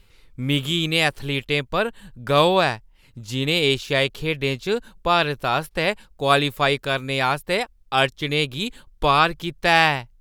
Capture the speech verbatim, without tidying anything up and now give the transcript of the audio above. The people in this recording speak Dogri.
मिगी इ'नें एथलीटें पर गौह् ऐ जि'नें एशियाई खेढें च भारत आस्तै क्वालीफाई करने आस्तै अड़चनें गी पार कीता ऐ।